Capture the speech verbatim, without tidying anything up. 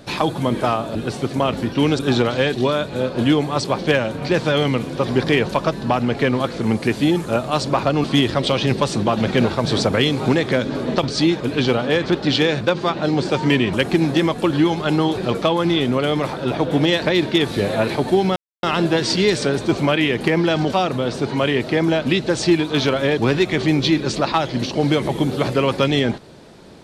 حوكمة نتاع الاستثمار في تونس إجراءات، واليوم أصبح فيها ثلاثة أوامر تطبيقية فقط بعد ما كانوا أكثر من ثلاثين. أصبح قانون فيه خمسة وعشرين فصل بعد ما كانوا خمسة وسبعين. هناك تبسيط الإجراءات في اتجاه دفع المستثمرين، لكن ديما قلت اليوم أنه القوانين والأوامر الحكومية غير كافية. الحكومة عندها سياسة استثمارية كاملة، مقاربة استثمارية كاملة لتسهيل الإجراءات، وهذيك في نجي الإصلاحات اللي باش تقوم بهم حكومة الوحدة الوطنية.